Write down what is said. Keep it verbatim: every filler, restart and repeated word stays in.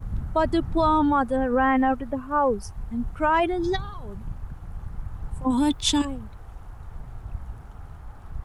But the poor mother ran out of the house and cried aloud for her child.